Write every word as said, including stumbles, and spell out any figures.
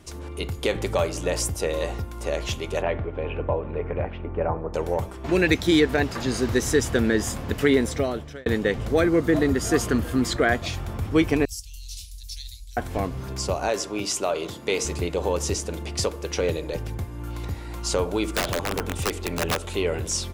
It gave the guys less to, to actually get aggravated about, and they could actually get on with their work. One of the key advantages of this system is the pre-installed trailing deck. While we're building the system from scratch, we can install the trailing platform. So as we slide, basically the whole system picks up the trailing deck. So we've got one hundred fifty mil of clearance.